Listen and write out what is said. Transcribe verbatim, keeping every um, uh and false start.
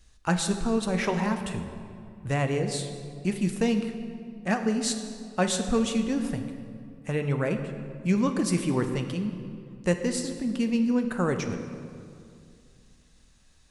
I suppose I shall have to. That is, if you think, at least, I suppose you do think. At any rate, you look as if you were thinking that this has been giving you encouragement.